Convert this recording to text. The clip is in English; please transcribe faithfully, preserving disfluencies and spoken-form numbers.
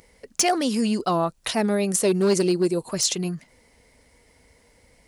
Tell me who you are, clamouring so noisily with your questioning.